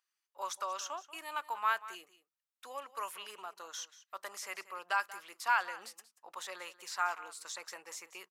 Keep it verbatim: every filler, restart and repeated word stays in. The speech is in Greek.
Ωστόσο, είναι ένα κομμάτι του όλου προβλήματος όταν είσαι reproductively challenged, όπως έλεγε και η Charlotte στο Sex and the City,